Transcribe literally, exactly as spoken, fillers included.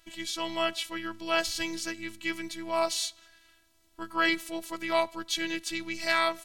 Thank you so much for your blessings that you've given to us. We're grateful for the opportunity we have